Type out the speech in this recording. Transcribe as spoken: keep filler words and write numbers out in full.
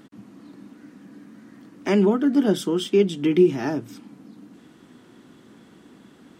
And what other associates did he have?